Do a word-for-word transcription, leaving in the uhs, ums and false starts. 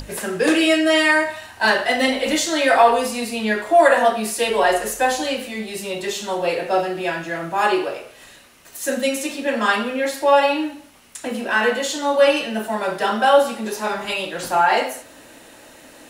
Get some booty in there. Uh, and then additionally, you're always using your core to help you stabilize, especially if you're using additional weight above and beyond your own body weight. Some things to keep in mind when you're squatting: if you add additional weight in the form of dumbbells, you can just have them hang at your sides.